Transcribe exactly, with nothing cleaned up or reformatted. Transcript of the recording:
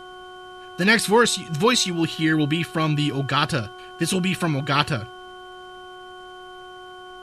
The next voice, voice you will hear will be from the Ogata. This will be from Ogata.